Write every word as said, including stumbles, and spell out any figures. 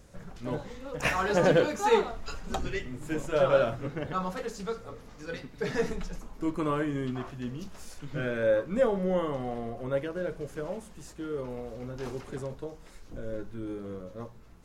Non. Alors le Steelbook c'est... Désolé. C'est ça, voilà. Non mais en fait le Steelbook... Oh, désolé. Donc on aura eu une, une épidémie. Euh, néanmoins, on, on a gardé la conférence puisque on, on a des représentants euh, de... Alors,